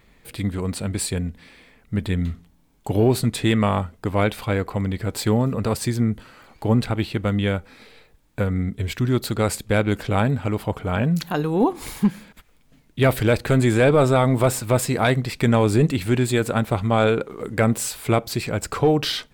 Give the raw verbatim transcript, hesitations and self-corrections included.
beschäftigen wir uns ein bisschen mit dem großen Thema gewaltfreie Kommunikation. Und aus diesem Grund habe ich hier bei mir ähm, im Studio zu Gast Bärbel Klein. Hallo, Frau Klein. Hallo. Ja, vielleicht können Sie selber sagen, was, was Sie eigentlich genau sind. Ich würde Sie jetzt einfach mal ganz flapsig als Coach